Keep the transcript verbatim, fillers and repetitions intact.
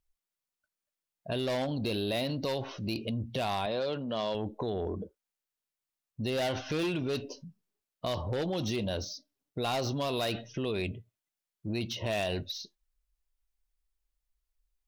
along the length of the entire nerve cord. They are filled with a homogeneous plasma-like fluid which helps